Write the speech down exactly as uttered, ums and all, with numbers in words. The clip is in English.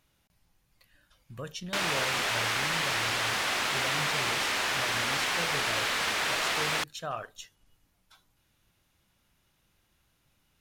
Buchner was ordained as an evangelist and minister without pastoral charge.